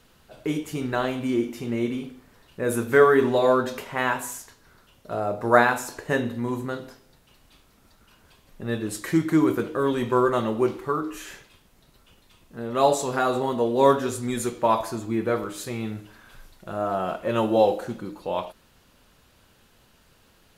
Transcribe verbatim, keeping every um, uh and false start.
eighteen ninety, eighteen eighty. It has a very large cast uh, brass pinned movement. And it is cuckoo with an early bird on a wood perch. And it also has one of the largest music boxes we have ever seen uh, in a wall cuckoo clock.